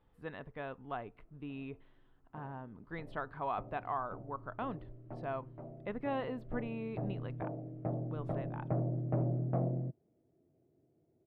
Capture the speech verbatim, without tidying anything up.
in Ithaca, like the um, Green Star Co-op, that are worker owned. So Ithaca is pretty neat like that. We'll say that.